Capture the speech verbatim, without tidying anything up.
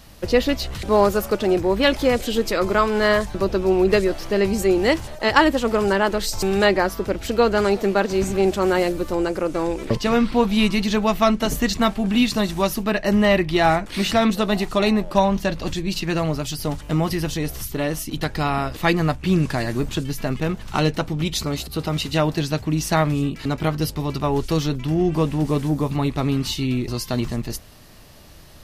cieszyć, bo zaskoczenie było wielkie, przeżycie ogromne, bo to był mój debiut telewizyjny, ale też ogromna radość, mega super przygoda, no i tym bardziej zwieńczona jakby tą nagrodą. Chciałem powiedzieć, że była fantastyczna publiczność, była super energia. Myślałem, że to będzie kolejny koncert, oczywiście wiadomo, zawsze są emocje, zawsze jest stres i taka fajna napinka jakby przed występem, ale ta publiczność, co tam się działo też za kulisami, naprawdę spowodowało to, że długo, długo, długo w mojej pamięci zostali ten festiwal.